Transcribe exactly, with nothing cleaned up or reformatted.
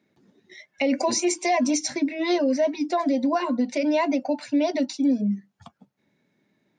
Elle consistait à distribuer aux habitants d'Édouard de Tegna des comprimés de quinine.